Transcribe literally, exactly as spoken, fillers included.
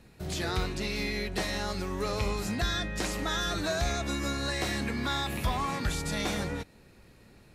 John Deere down the road's not just my love of the land or my farmer's tan.